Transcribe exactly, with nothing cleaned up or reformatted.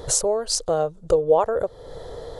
source of the water of